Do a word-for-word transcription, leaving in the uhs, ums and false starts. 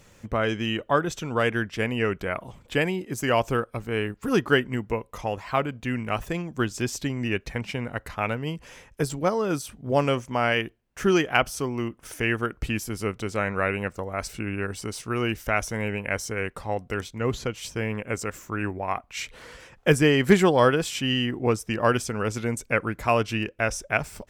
by the artist and writer Jenny Odell. Jenny is the author of a really great new book called How to Do Nothing, Resisting the Attention Economy, as well as one of my truly absolute favorite pieces of design writing of the last few years, this really fascinating essay called There's No Such Thing as a Free Watch. As a visual artist, she was the artist in residence at Recology S F,